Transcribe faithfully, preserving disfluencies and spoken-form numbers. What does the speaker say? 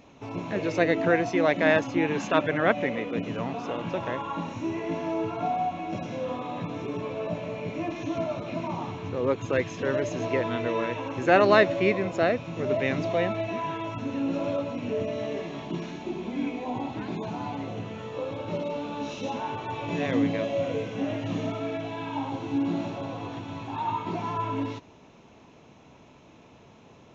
Yeah, just like a courtesy, like I asked you to stop interrupting me, but you don't, so it's okay. So it looks like service is getting underway. Is that a live feed inside where the band's playing? There we go.